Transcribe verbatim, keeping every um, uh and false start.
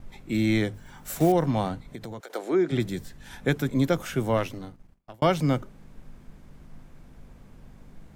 И форма, и то, как это выглядит, это не так уж и важно. А важно,